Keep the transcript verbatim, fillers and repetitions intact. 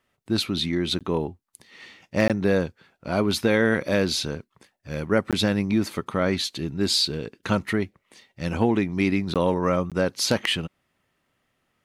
This was years ago. And uh, I was there as uh, uh, representing Youth for Christ in this uh, country and holding meetings all around that section